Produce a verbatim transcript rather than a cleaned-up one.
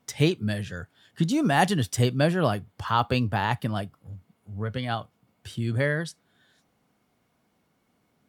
tape measure. Could you imagine a tape measure like popping back and like ripping out pube hairs?